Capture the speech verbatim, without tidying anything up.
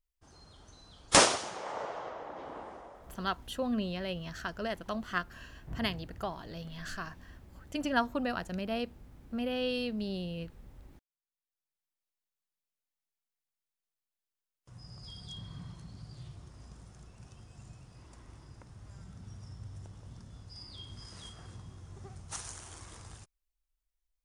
สำหรับช่วงนี้อะไรอย่างเงี้ยค่ะก็เลยอาจจะต้องพักแผนกนี้ไปก่อนอะไรอย่างเงี้ยค่ะจริงๆแล้วคุณเบลอาจจะไม่ได้ไม่ได้มี